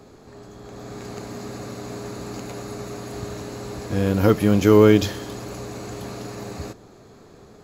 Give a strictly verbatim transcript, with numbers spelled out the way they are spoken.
And I hope you enjoyed